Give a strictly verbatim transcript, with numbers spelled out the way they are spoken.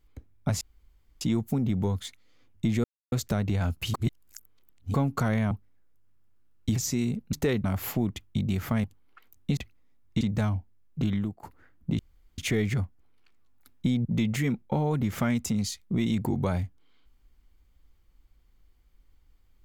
As he opened the box, he just started dey happy. He come carry am. He say instead na food he dey find. Instead he sit down, dey look the treasure. He dey dream all the fine things wey he go buy.